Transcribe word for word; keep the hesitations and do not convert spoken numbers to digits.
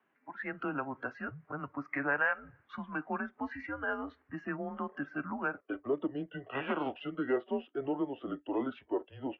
por ciento de la votación, bueno, pues quedarán sus mejores posicionados de segundo o tercer lugar. El plan también incluye reducción de gastos en órganos electorales y partidos,